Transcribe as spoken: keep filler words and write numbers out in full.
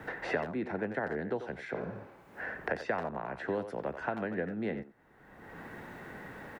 想必他跟这儿的人都很熟。他下了马车，走到看门人面